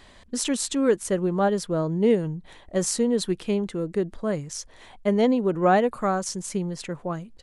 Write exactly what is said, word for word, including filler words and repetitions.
Mister Stewart said we might as well noon as soon as we came to a good place, and then he would ride across and see Mister White.